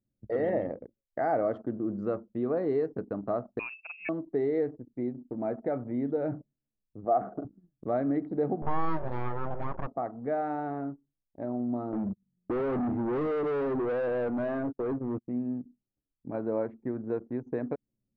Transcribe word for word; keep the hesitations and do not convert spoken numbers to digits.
É, cara, eu acho que o desafio é esse, é tentar sempre manter esse espírito, por mais que a vida vá, vai meio que te derrubar, né? É para pagar, é uma dor no joelho, é, né, coisas assim, mas eu acho que o desafio sempre